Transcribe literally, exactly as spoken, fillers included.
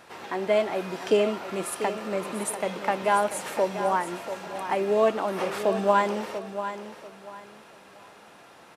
And then I became Miss Miss Kagals Form one. I won on the Form one.